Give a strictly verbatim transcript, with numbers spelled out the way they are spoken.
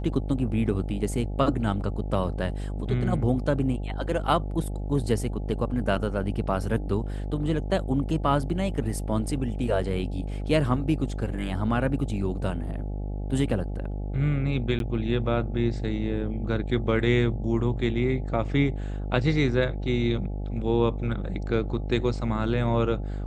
छोटे कुत्तों की ब्रीड होती है, जैसे एक पग नाम का कुत्ता होता है, वो तो इतना हम्म। भौंकता भी नहीं है। अगर आप उस उस जैसे कुत्ते को अपने दादा दादी के पास रख दो, तो मुझे लगता है उनके पास भी ना एक रिस्पॉन्सिबिलिटी आ जाएगी कि यार हम भी कुछ कर रहे हैं, हमारा भी कुछ योगदान है। तुझे क्या लगता है? हम्म, नहीं बिल्कुल ये बात भी सही है। घर के बड़े बूढ़ों के लिए काफी अच्छी चीज है कि वो अपने एक कुत्ते को संभालें और